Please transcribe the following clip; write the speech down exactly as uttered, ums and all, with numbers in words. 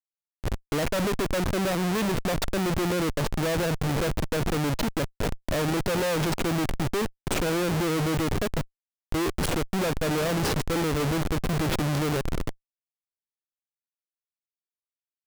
La tablette est en train d'arriver, le smartphone de demain est parce qu'il va avoir des applications multiples, euh, notamment en gestion d'électricité, surveillance des robots de traite et surtout la caméra, le système de robots de petits définitionnaires.